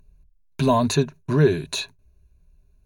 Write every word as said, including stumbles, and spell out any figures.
Planted root.